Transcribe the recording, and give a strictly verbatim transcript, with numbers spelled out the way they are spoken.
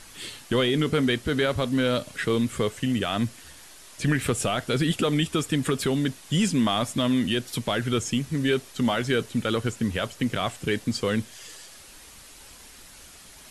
Ja, eh nur beim Wettbewerb hat mir schon vor vielen Jahren ziemlich versagt. Also ich glaube nicht, dass die Inflation mit diesen Maßnahmen jetzt so bald wieder sinken wird, zumal sie ja zum Teil auch erst im Herbst in Kraft treten sollen.